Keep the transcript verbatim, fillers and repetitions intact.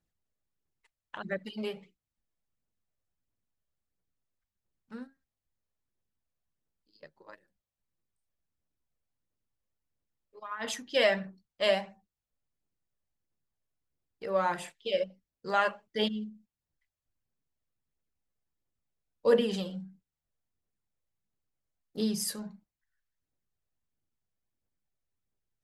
Ela vai perder. Hum, e agora? Eu acho que é. É, eu acho que é. Lá tem origem. Isso.